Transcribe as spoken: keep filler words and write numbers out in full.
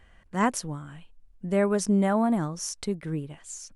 That's why there was no one else to greet us.